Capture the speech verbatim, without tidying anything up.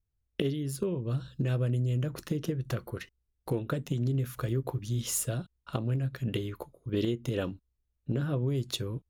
Erizooba naaba ninyenda kuteeka ebitakuri kwonka tinyine efuka y'okubyihisa hamwe n'akadeeya k'okubireeteramu. N'ahabw'ekyo